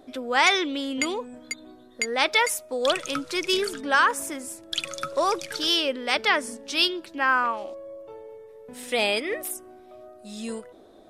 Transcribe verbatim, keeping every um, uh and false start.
Well, Meenu, let us pour into these glasses. Okay, let us drink now. Friends, you